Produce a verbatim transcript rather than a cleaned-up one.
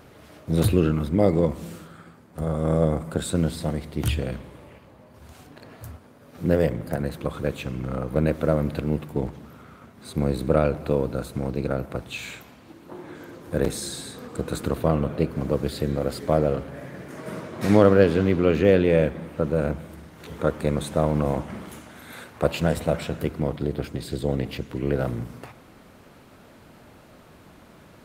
zasluženo zmago. Kar se nas samih tiče, ne vem, kaj naj sploh rečem, v nepravem trenutku smo izbrali to, da smo odigrali pač res katastrofalno tekmo, dobesedno razpadali. Moram reči, da ni bilo želje, pa da pač enostavno pač najslabša tekma od letošnje sezone, če pogledam